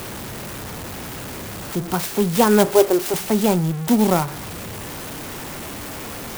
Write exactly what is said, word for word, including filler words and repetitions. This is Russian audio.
Ты постоянно в этом состоянии, дура!